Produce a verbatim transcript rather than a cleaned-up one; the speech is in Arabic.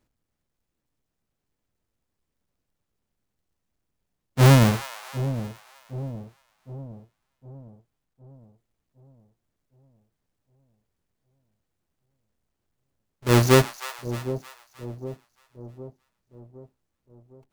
بالظبط بالظبط بالظبط بالظبط بالظبط بالظبط